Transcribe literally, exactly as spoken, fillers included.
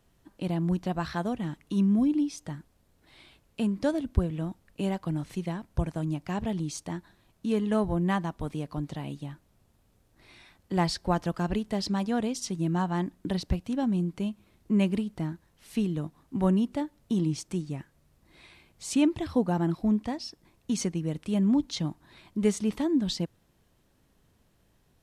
Era muy trabajadora y muy lista. En todo el pueblo era conocida por Doña Cabra Lista y el lobo nada podía contra ella. Las cuatro cabritas mayores se llamaban respectivamente Negrita, Filo, Bonita y Listilla. Siempre jugaban juntas y se divertían mucho, deslizándose